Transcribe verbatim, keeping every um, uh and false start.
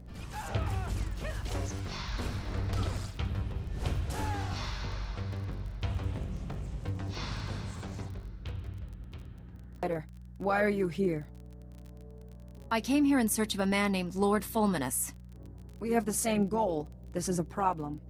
Why are you here? I came here in search of a man named Lord Fulminus. We have the same goal. This is a problem.